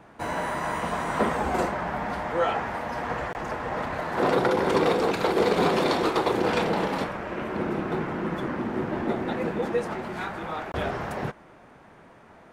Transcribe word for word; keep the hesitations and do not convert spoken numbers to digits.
We're up. I can move this if you have to.